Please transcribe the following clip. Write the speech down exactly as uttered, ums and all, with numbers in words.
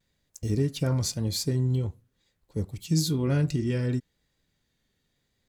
Era ekyamusanyusa ennyo kwe kukizuula nti lyali